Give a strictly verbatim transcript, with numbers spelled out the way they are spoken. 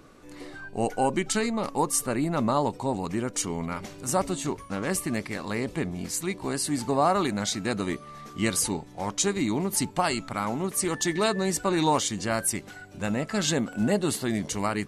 O običajima od starina malo ko vodi računa. Zato ću navesti neke lepe misli koje su izgovarali naši dedovi, jer su očevi i unuci pa i praunuci očigledno ispali loši đaci, da ne kažem nedostojni čuvari